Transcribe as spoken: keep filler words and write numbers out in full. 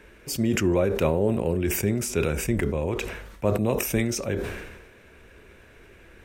It's me to write down only things that I think about, but not things I